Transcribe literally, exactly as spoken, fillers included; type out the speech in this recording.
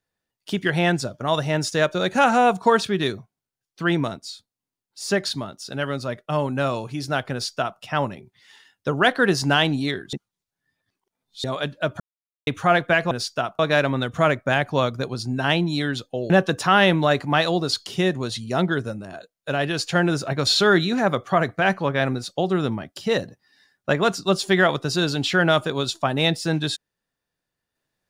Keep your hands up. And all the hands stay up. They're like, haha, of course we do. Three months, six months. And everyone's like, oh no, he's not going to stop counting. The record is nine years. You know, a, a, a product backlog, a stop bug item on their product backlog that was nine years old. And at the time, like my oldest kid was younger than that. And I just turned to this, I go, sir, you have a product backlog item that's older than my kid. Like, let's, let's figure out what this is. And sure enough, it was finance industry.